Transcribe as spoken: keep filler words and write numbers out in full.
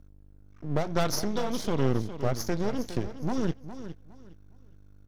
Ben dersimde onu soruyorum. Derste diyorum ki bu